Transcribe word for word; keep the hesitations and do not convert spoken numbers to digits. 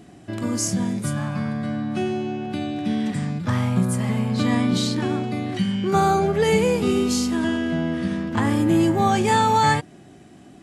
不算早，爱在燃烧，梦里一笑，爱你我要爱。